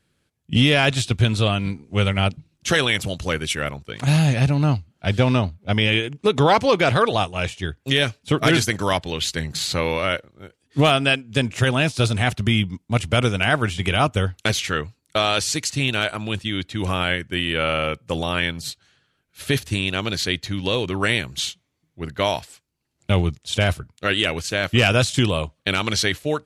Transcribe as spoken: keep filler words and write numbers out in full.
Yeah, it just depends on whether or not Trey Lance won't play this year. I don't think. I, I don't know. I don't know. I mean, look, Garoppolo got hurt a lot last year. Yeah, so I just think Garoppolo stinks. So, uh, well, and then then Trey Lance doesn't have to be much better than average to get out there. That's true. Uh, sixteen, I, I'm with you. Too high. The uh, the Lions. fifteen, I'm going to say too low. The Rams with Goff. No, with Stafford. All right, yeah, with Stafford. Yeah, that's too low. And I'm going to say four,